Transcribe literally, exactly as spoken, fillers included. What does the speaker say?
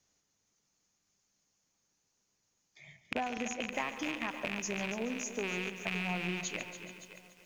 Well, this exactly happens in an old story from Norwegia.